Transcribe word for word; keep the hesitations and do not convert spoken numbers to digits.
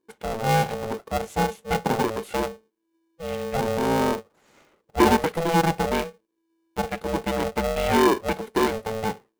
estaba en recursos de programación. Yo no, pero después cuando lo retomé, porque como que no entendía, me costaba entender